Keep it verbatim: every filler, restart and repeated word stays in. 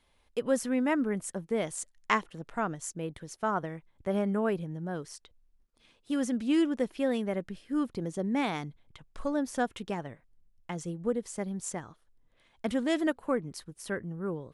It was the remembrance of this, after the promise made to his father, that had annoyed him the most. He was imbued with a feeling that it behooved him as a man to pull himself together, as he would have said himself, and to live in accordance with certain rules.